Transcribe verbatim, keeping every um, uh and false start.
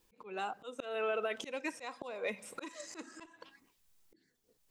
O sea, de verdad quiero que sea jueves.